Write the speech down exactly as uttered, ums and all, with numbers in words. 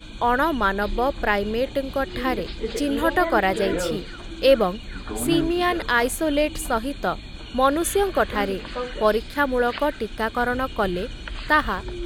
ଅଣମାନବ ପ୍ରାଇମେଟ୍‌ଙ୍କ ଠାରେ ଚିହ୍ନଟ କରାଯାଇଛି ଏବଂ ସିମିଆନ୍ ଆଇସୋଲେଟ୍ ସହିତ ମନୁଷ୍ୟଙ୍କଠାରେ ପରୀକ୍ଷାମୂଳକ ଟୀକାକରଣ କଲେ ତାହା